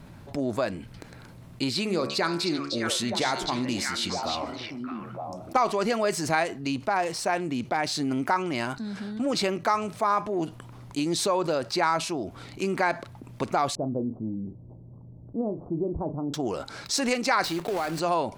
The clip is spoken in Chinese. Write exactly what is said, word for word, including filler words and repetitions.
部分已经有将近五十家创历史新高了。到昨天为止才礼拜三、礼拜四能刚年，目前刚发布营收的家数应该不到三分之一，因为时间太仓促了。四天假期过完之后，